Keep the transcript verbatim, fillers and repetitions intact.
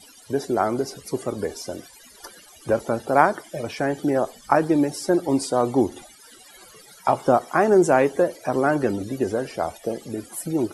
des Landes zu verbessern. Der Vertrag erscheint mir angemessen und sehr gut. Auf der einen Seite erlangen die Gesellschaften Beziehung